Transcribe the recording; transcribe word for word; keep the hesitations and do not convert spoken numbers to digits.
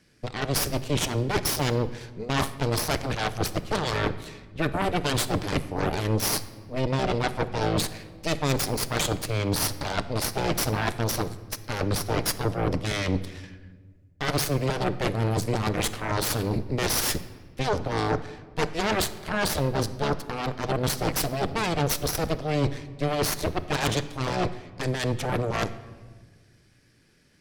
And obviously, Keyshawn Nixon, meth in the second half was the killer. You're going to eventually pay for it, and we made enough of those defense and special teams uh, mistakes and offensive uh, mistakes over the game. Obviously, the other big one was the Anders Carlson missed field goal, but the Anders Carlson was built on other mistakes that we had made, and specifically doing a stupid gadget play and then Jordan Love